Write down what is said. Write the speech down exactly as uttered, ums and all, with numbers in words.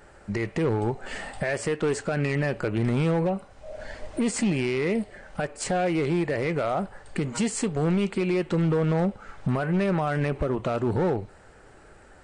देते हो, ऐसे तो इसका निर्णय कभी नहीं होगा। इसलिए अच्छा यही रहेगा कि जिस भूमि के लिए तुम दोनों मरने मारने पर उतारू हो